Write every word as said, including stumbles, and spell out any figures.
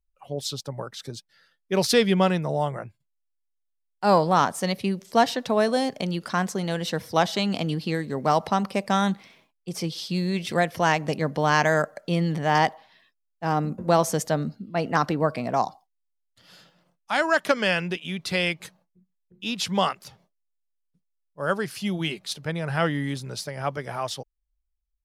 whole system works, because it'll save you money in the long run. Oh, lots. And if you flush your toilet and you constantly notice you're flushing and you hear your well pump kick on, it's a huge red flag that your bladder in that um, well system might not be working at all. I recommend that you take each month or every few weeks, depending on how you're using this thing, how big a household,